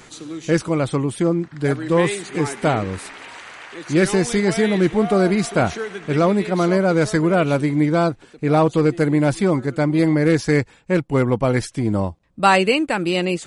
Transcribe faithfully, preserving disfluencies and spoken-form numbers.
es con la solución de dos estados. Y ese sigue siendo mi punto de vista. Es la única manera de asegurar la dignidad y la autodeterminación que también merece el pueblo palestino. Biden también hizo